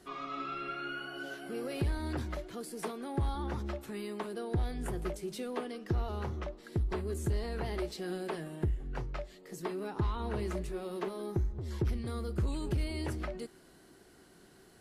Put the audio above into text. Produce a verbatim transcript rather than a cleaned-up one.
We were young, posters on the wall, praying we're the ones that the teacher wouldn't call. We would stare at each other, cause we were always in trouble. And all the cool kids did